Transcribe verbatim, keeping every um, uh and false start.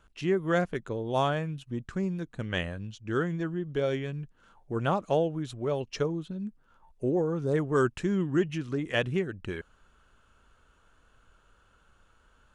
Geographical lines between the commands during the rebellion were not always well chosen, or they were too rigidly adhered to.